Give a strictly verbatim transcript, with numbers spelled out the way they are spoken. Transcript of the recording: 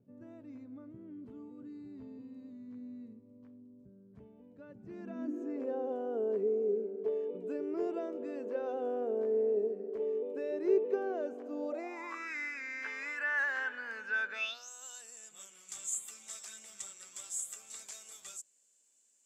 तेरी मंजूरी कजरा सियाही दिन रंग जाए तेरी कस्तूरी रैन जगाए मन मस्त मगन मन मस्त मगन बस